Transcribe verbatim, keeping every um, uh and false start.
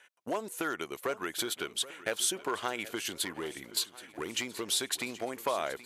One-third of the Frederick systems have super high efficiency ratings, ranging from sixteen point five